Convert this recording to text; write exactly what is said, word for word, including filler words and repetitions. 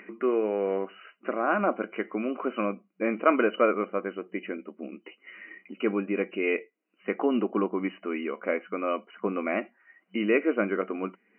molto strana, perché comunque sono entrambe le squadre sono state sotto i cento punti, il che vuol dire che secondo quello che ho visto io, ok, secondo, secondo me i Lakers hanno giocato molto